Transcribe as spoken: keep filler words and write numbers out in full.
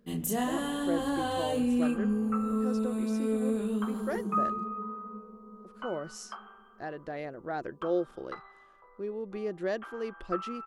And I friends be tall and slender, because don't you see you wouldn't be friends then? Of course, added Diana rather dolefully, we will be a dreadfully pudgy,